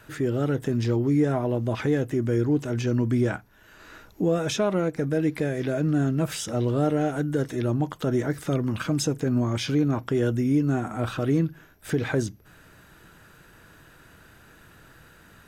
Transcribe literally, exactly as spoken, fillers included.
في غارة جوية على ضاحية بيروت الجنوبية. وأشار كذلك إلى أن نفس الغارة أدت إلى مقتل أكثر من خمسة وعشرين قياديين آخرين في الحزب.